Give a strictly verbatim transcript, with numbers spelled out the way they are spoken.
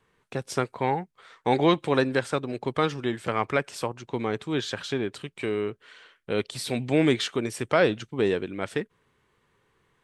quatre cinq ans. En gros, pour l'anniversaire de mon copain, je voulais lui faire un plat qui sort du commun et tout, et je cherchais des trucs euh, euh, qui sont bons mais que je connaissais pas, et du coup, bah, il y avait le mafé.